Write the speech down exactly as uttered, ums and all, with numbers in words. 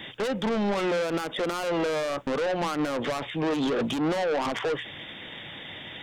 Pe drumul național roman Vaslui din nou a fost